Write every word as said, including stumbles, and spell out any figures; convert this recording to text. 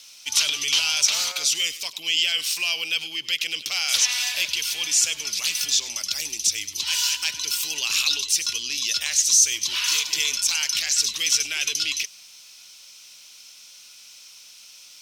You telling me lies, cause we ain't fucking with Young Fly whenever we baking them pies. A K forty-seven rifles on my dining table. Act the fool, a hollow tip will leave your ass disabled. The entire cast of Grey's Anatomy.